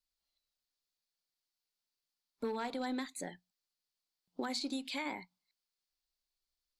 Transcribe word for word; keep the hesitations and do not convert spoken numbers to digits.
But why do I matter? Why should you care?